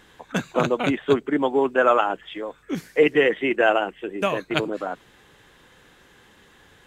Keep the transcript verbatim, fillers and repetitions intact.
quando ho visto il primo gol della Lazio. Ed è sì, da Lazio, si no. senti come parte.